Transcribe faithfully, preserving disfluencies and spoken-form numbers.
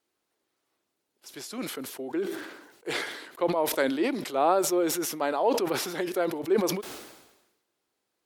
Was bist du denn für ein Vogel? Komm auf dein Leben klar, so, es ist mein Auto, was ist eigentlich dein Problem? Was muss